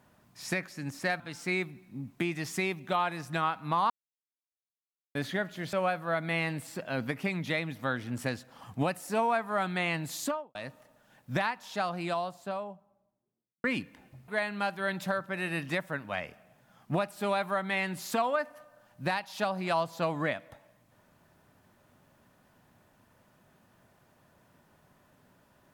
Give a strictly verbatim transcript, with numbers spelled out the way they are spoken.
six and seven, be deceived, God is not mocked. The scripture, soever a man, uh, the King James Version says, whatsoever a man soweth, that shall he also reap. Grandmother interpreted it a different way. Whatsoever a man soweth, that shall he also reap.